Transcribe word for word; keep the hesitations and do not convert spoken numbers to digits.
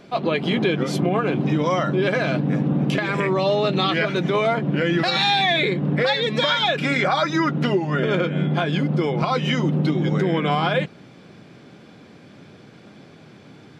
Up like you did this morning. You are. Yeah. Camera rolling, knock yeah. on the door. Yeah, you Hey! Hey, how you Mikey, doing? How you doing? How you doing? How you doing? You doing all right?